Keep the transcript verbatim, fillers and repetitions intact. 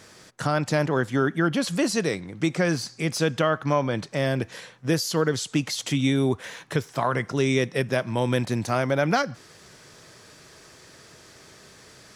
content, or if you're you're just visiting because it's a dark moment and this sort of speaks to you cathartically at, at that moment in time. And I'm not